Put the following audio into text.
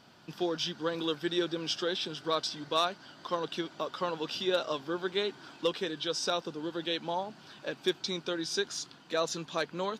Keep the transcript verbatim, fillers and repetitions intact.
Ford Jeep Wrangler video demonstration is brought to you by Carnival Kia of Rivergate, located just south of the Rivergate Mall at fifteen thirty-six Galson Pike North.